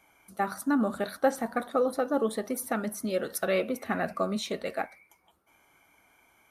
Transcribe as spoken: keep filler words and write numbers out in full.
დახსნა მოხერხდა საქართველოსა და რუსეთის სამეცნიერო წრეების თანადგომის შედეგად.